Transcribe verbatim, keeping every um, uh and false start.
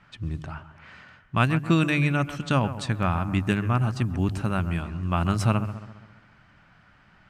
만일 그 은행이나 투자업체가 믿을만하지 못하다면 많은 사람